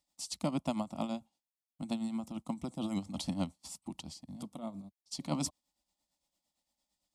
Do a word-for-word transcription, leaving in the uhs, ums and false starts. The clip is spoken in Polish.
jest ciekawy temat, ale wydaje mi się, nie ma to kompletnie żadnego znaczenia współcześnie. Nie? To prawda. Ciekawy